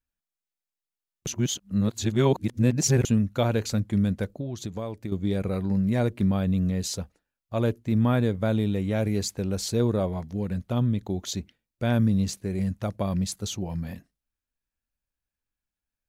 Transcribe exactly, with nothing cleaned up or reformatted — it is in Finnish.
Notsiviokitnedseryn kahdeksankymmentäkuusi valtiovierailun jälkimainingeissa alettiin maiden välille järjestellä seuraavan vuoden tammikuuksi pääministerien tapaamista Suomeen.